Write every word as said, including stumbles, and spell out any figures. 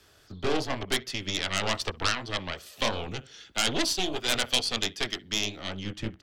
The Bills on the big T V, and I watch the Browns on my phone. Now, I will say with N F L Sunday Ticket being on YouTube